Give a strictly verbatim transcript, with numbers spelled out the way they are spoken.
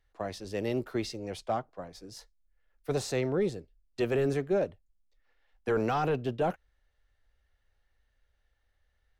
prices and increasing their stock prices for the same reason. Dividends are good. They're not a deduction.